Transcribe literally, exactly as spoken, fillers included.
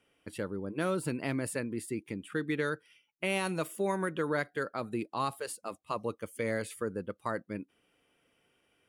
which everyone knows, an M S N B C contributor, and the former director of the Office of Public Affairs for the Department